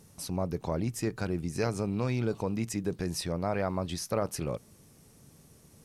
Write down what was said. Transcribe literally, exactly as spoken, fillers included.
asumat de coaliție care vizează noile condiții de pensionare a magistraților.